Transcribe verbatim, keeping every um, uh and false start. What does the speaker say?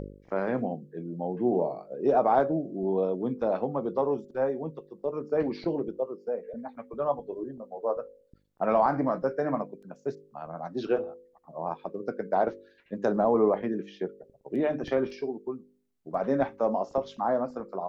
فهمهم الموضوع ايه ابعاده، و- وانت هم بيضروا ازاي وانت بتضر ازاي والشغل بيضر ازاي، لان احنا كلنا مضرورين من الموضوع ده. انا لو عندي معدات تانية ما انا كنت نفذت، ما انا ما عنديش غيرها. حضرتك انت عارف انت المقاول الوحيد اللي في الشركه، طبيعي انت شايل الشغل كله. وبعدين انت ما قصرتش معايا مثلا في